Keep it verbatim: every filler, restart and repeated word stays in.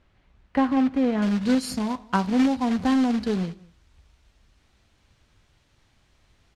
quarante et un deux cents à Romorantin-Lanthenay